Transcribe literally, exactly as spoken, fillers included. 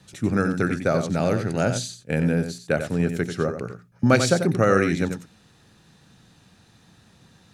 two hundred thirty thousand dollars or less, and it's definitely a fixer-upper. My second priority is infrastructure.